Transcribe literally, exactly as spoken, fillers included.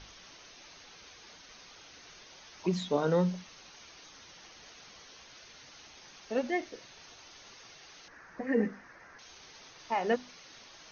Il suono. Te l'ho detto. Eh, lo